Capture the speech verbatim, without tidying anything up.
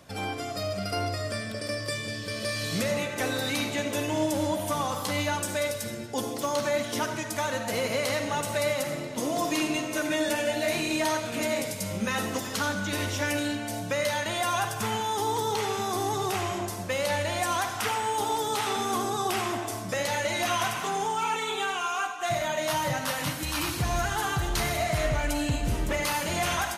मेरी कल्ली जिंद नू सौ सियापे उत्तों वे शक कर दे मापे तू भी नित मिलन लई आखे मैं दुखां च छणी बेअड़िया तू बेअड़िया तू बेअड़िया तू अड़िया ते अड़िया लड़दी यार दे बनी बेअड़िया